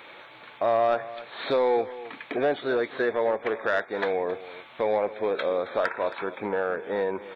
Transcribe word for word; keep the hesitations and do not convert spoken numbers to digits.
Uh, so eventually, like say if I want to put a Kraken or if I want to put a Cyclops or a Chimera in,